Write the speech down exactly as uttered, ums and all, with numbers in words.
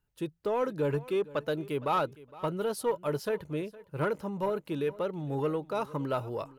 चित्तौड़गढ़ के पतन के बाद पंद्रह सौ अड़सठ में रणथंभौर किले पर मुगलों का हमला हुआ।